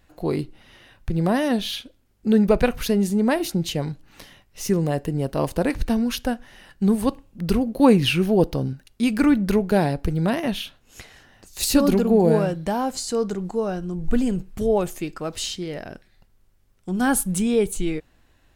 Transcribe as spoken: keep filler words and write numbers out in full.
такой, понимаешь? Ну, во-первых, потому что я не занимаюсь ничем, сил на это нет, а во-вторых, потому что, ну вот другой живот он, и грудь другая, понимаешь? Все другое. другое, да, все другое, ну, блин, пофиг вообще. У нас дети.